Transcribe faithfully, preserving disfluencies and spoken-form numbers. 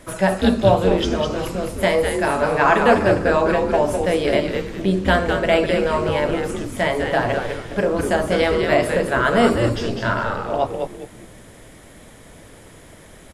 I pozorišna, odnosno scenska avangarda, kad Beograd postaje bitan regionalni evropski centar, prvo sa ateljeom dvesta dvanaest, znači na